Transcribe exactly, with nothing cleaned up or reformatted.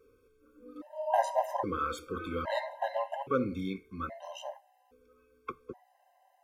Es va formar esportivament en el Club Andí Mendoza.